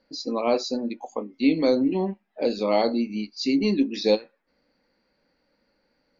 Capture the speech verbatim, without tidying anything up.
ssneɣ-asen deg uxeddim rnu aẓɣal i d-yettilin deg uzal.